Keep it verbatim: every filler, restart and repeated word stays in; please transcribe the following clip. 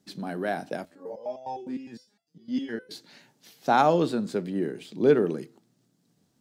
my wrath. After all these years, thousands of years, literally,